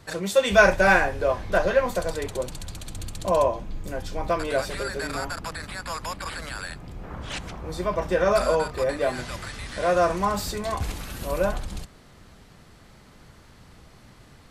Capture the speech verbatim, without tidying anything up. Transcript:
Mi sto divertendo. Dai, togliamo sta casa di qua. Oh, no, cinquantamila settanta. Come si fa a partire? Radar? Oh, ok, andiamo. Radar massimo. Olè.